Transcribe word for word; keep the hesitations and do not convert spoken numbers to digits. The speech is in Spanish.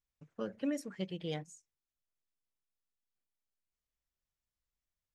¿Por qué me sugerirías?